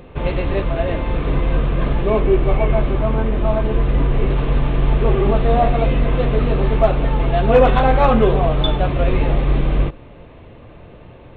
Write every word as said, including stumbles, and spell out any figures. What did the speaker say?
Yok, estamos Yo, pero vos te vas a la siguiente, ¿qué pasa? ¿Me voy a bajar acá o no? No, no está prohibido.